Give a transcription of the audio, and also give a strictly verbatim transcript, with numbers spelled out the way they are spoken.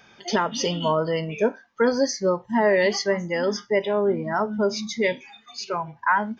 Clubs involved in the process were Pirates, Vandals, Pateria, Prostrictors and